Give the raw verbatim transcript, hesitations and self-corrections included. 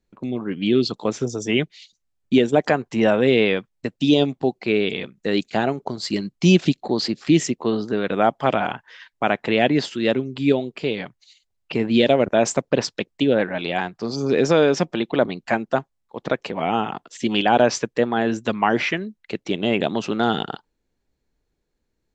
como reviews o cosas así, y es la cantidad de, de tiempo que dedicaron con científicos y físicos de verdad para, para crear y estudiar un guión que, que diera, ¿verdad?, esta perspectiva de realidad. Entonces, esa, esa película me encanta. Otra que va similar a este tema es The Martian, que tiene, digamos, una